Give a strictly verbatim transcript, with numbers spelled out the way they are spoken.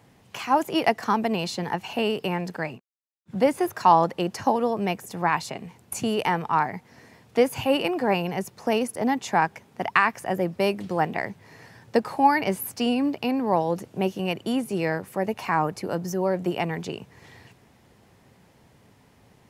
Cows eat a combination of hay and grain. This is called a total mixed ration, T M R. This hay and grain is placed in a truck that acts as a big blender. The corn is steamed and rolled, making it easier for the cow to absorb the energy.